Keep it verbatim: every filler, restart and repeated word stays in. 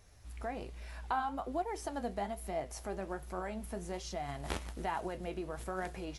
Great. Um, what are some of the benefits for the referring physician that would maybe refer a patient